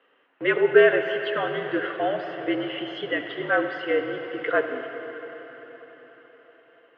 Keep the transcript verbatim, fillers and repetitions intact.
Méroubert est situé en Île-de-France et bénéficie d'un climat océanique dégradé.